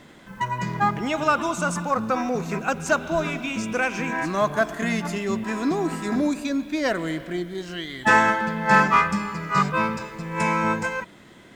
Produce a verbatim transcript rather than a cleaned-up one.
Не в ладу со спортом Мухин, от запоя весь дрожит. Но к открытию пивнухи Мухин первый прибежит.